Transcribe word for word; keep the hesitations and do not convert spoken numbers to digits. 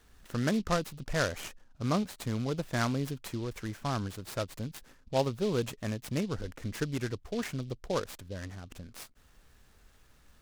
from many parts of the parish, amongst whom were the families of two or three farmers of substance, while the village and its neighborhood contributed a portion of the poorest of their inhabitants.